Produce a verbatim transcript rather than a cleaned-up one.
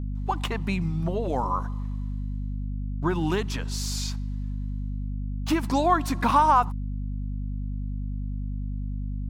What could be more religious? Give glory to God.